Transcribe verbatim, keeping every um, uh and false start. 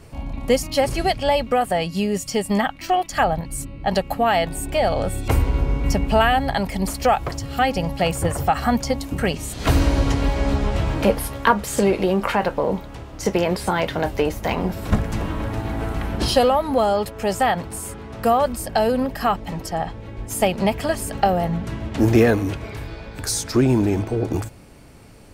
This Jesuit lay brother used his natural talents and acquired skills to plan and construct hiding places for hunted priests. It's absolutely incredible to be inside one of these things. Shalom World presents God's own carpenter, Saint Nicholas Owen. In the end, extremely important